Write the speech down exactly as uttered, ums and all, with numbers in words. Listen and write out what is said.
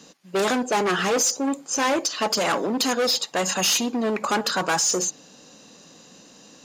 Während seiner High-School-Zeit hatte er Unterricht bei verschiedenen Kontrabassisten.